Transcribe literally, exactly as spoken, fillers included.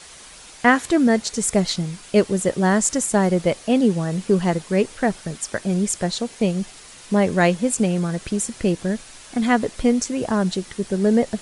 After much discussion, it was at last decided that anyone who had a great preference for any special thing might write his name on a piece of paper and have it pinned to the object with the limit of